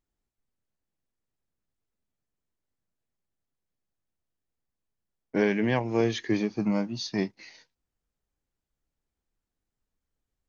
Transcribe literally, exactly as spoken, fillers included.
Euh, le meilleur voyage que j'ai fait de ma vie, c'est